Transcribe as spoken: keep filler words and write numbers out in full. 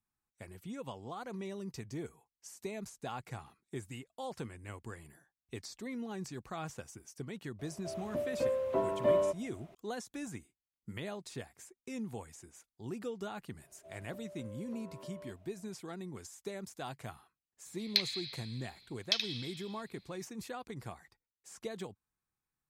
And if you have a lot of mailing to do, Stamps dot com is the ultimate no-brainer. It streamlines your processes to make your business more efficient, which makes you less busy. Mail checks, invoices, legal documents, and everything you need to keep your business running with Stamps dot com. Seamlessly connect with every major marketplace and shopping cart. Schedule